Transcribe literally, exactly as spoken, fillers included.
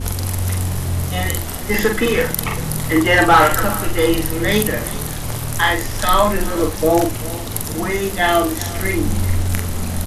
and it disappeared. And then about a couple of days later, I saw this little boat way down the stream.